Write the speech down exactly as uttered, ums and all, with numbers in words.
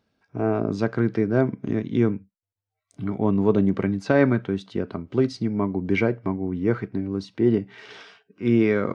э, закрытый, да, и он водонепроницаемый, то есть я там плыть с ним могу, бежать могу, ехать на велосипеде. И